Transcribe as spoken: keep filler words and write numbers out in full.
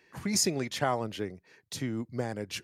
increasingly challenging to manage